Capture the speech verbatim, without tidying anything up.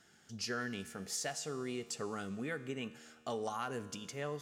journey from Caesarea to Rome, we are getting a lot of details